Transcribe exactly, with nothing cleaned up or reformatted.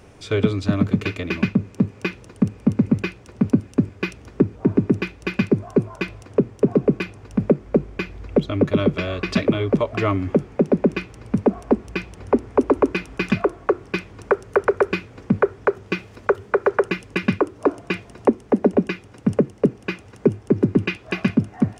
So it doesn't sound like a kick anymore. Some kind of uh, techno pop drum.